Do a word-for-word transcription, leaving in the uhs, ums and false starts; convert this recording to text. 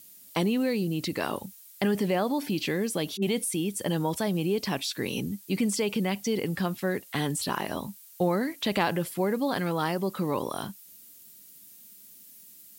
anywhere you need to go. And with available features like heated seats and a multimedia touchscreen, you can stay connected in comfort and style. Or check out an affordable and reliable Corolla.